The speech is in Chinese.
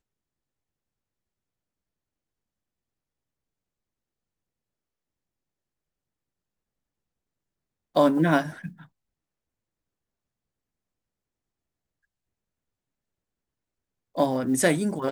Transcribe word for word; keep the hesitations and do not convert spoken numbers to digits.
哦，那哦，你在英国